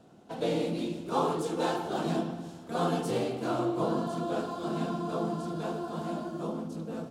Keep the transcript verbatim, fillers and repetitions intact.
Baby, going to Bethlehem, gonna take a boat to Bethlehem, going to Bethlehem, going to Bethlehem.